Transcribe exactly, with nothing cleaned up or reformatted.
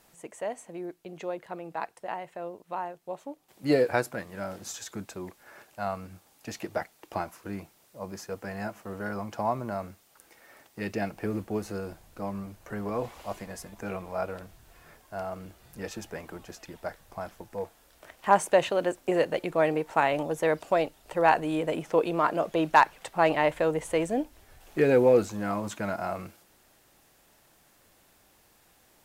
Success. Have you enjoyed coming back to the A F L via WAFL? Yeah, it has been. You know, it's just good to um, just get back to playing footy. Obviously, I've been out for a very long time, and um, yeah, down at Peel, the boys are going pretty well. I think they're sitting third on the ladder, and um, yeah, it's just been good just to get back playing football. How special is it that you're going to be playing? Was there a point throughout the year that you thought you might not be back to playing A F L this season? Yeah, there was. You know, I was going to. Um,